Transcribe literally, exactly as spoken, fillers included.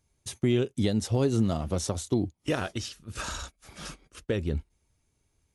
Spiel Jens Heusener, was sagst du? Ja, ich... Belgien.